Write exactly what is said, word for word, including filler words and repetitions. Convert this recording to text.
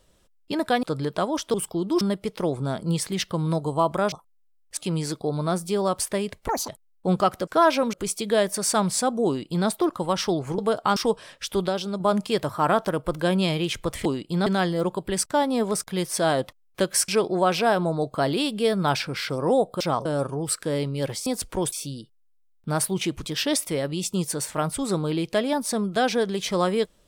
И, наконец, для того, что русскую душу Анна Петровна не слишком много воображала. С каким языком у нас дело обстоит проще. Он как-то, скажем, постигается сам собою и настолько вошел в рубы Аншу, что даже на банкетах ораторы, подгоняя речь под фою и на финальное рукоплескание, восклицают: «Так же уважаемому коллеге наша широкая, жалкая русская мерзнец проси». На случай путешествия объясниться с французом или итальянцем даже для человека